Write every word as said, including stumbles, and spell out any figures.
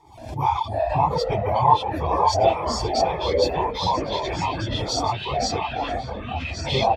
Wow, Parker's been behind for the last six, eight weeks. Sideways,